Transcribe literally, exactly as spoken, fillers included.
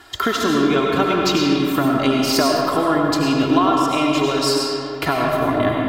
Crystal Lugo coming to you from a self-quarantined Los Angeles, California.